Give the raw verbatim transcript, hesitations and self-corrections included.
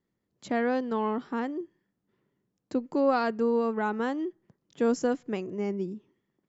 Cheryl Noronha Tunku Abdul Rahman Joseph McNally